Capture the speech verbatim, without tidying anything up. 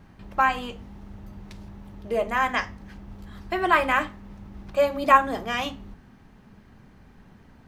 ไปเดือนหน้าน่ะไม่เป็นไรนะแกยังมีดาวเหนือไง